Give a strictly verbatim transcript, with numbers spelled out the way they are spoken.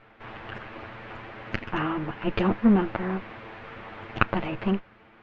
Um, I don't remember, but I think